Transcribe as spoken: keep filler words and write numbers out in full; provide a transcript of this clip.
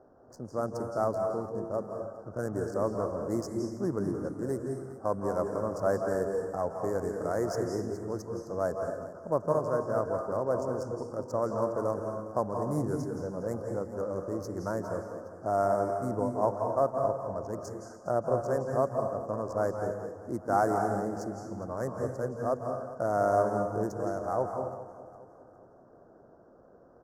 zwanzigtausend Durchschnitt hat, dann können wir sagen, dass man wesentlich drüber liegt. Natürlich haben wir auf der anderen Seite auch faire Preise, Lebenskosten und so weiter. Aber auf der anderen Seite auch, was die Arbeitslosenzahlen anbelangt, haben wir die niedrigsten. Wenn man denkt, dass die Europäische Gemeinschaft äh, über acht hat, acht Komma sechs Prozent hat und auf der anderen Seite Italien sieben Komma neun Prozent hat äh, und Österreich auch.